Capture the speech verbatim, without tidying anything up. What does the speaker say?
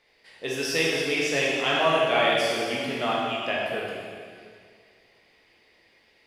Is the same as me saying, I'm on a diet so you cannot eat that cookie.